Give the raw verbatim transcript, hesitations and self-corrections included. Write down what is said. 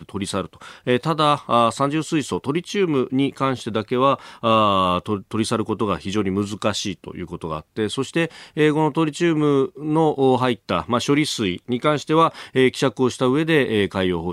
取り去ると、えー、ただ三重水素トリチウムに関してだけはあ取り去ることが非常に難しいということがあって、そして、えー、このトリチウムの入った、まあ、処理水に関しては、えー、希釈をした上で、えー、海洋放